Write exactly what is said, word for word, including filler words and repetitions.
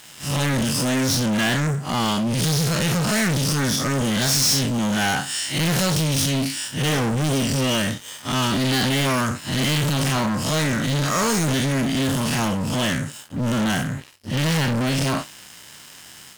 higher declares than men, um, because if, if a player declares early, that's a signal that N F L teams think they are really good, um, and that they are an N F L caliber player, and the earlier that you're an N F L caliber player, the better. And they had breakout